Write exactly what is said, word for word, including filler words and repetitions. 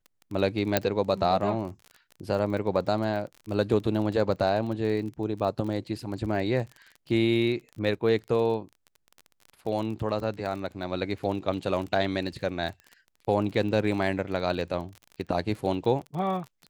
मतलब कि मैं तेरे को बता रहा बता। हूँ, ज़रा मेरे को बता। मैं मतलब जो तूने मुझे बताया है, मुझे इन पूरी बातों में ये चीज़ समझ में आई है कि मेरे को एक तो फ़ोन थोड़ा सा ध्यान रखना है, मतलब कि फ़ोन कम चलाऊँ, टाइम मैनेज करना है। फ़ोन के अंदर रिमाइंडर लगा लेता हूँ कि ताकि फ़ोन को हाँ